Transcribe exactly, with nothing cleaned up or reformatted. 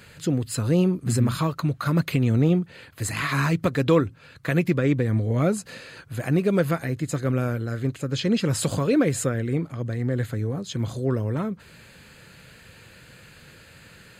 זה מוצרים, וזה מחר כמו כמה קניונים, וזה היה הייפ הגדול. קניתי באי-ביי אמרו אז, ואני גם הייתי צריך גם להבין את הצד השני של הסוחרים הישראלים, ארבעים אלף היו אז, שמכרו לעולם,